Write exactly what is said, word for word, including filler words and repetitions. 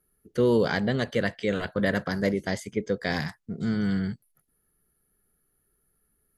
Itu ada nggak kira-kira aku daerah pantai di Tasik itu Kak? Mm-mm.